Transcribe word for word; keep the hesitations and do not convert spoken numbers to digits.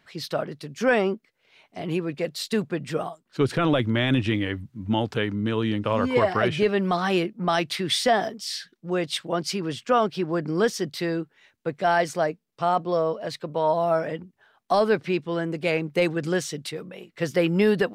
he started to drink, and he would get stupid drunk. So it's kind of like managing a multi-million dollar yeah, corporation. Yeah, given my my two cents, which once he was drunk, he wouldn't listen to. But guys like Pablo Escobar and other people in the game, they would listen to me because they knew that